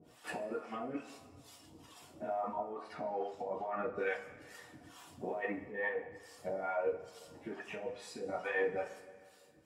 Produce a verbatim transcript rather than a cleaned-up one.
tight at the moment. Um, I was told by one of the ladies there uh, through the job centre there that